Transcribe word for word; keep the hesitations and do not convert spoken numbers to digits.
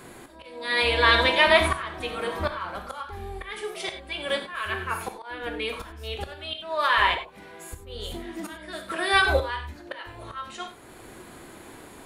ยังไงล้างในก็ได้สะอาดจริงหรือเปล่าแล้วก็หน้าชุ่มชื้นจริงหรือเปล่านะคะเพราะว่าวันนี้ขวัญมีตัวนี้ด้วยนี่มันคือเครื่องวัดแบบความชุ่ม